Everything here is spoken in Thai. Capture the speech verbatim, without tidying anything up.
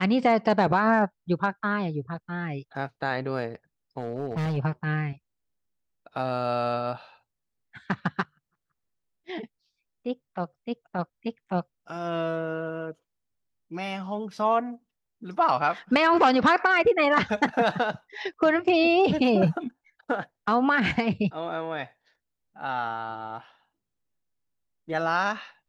อันนี้จะจะแบบว่าอยู่ภาคใต้อะอยู่ภาคใต้ภาคใต้ด้วยโอ้ใช่อยู่ภาคใต้ เอ่อ ติ๊กตอกติ๊กตอกติ๊กตอกเอ่อแม่ฮ่องซ่อนหรือเปล่าครับ แม่ฮ่องสอนอยู่ภาคใต้ที่ไหนล่ะ คุณพี่เอาใหม่เอาเอาใหม่อ่ายะลา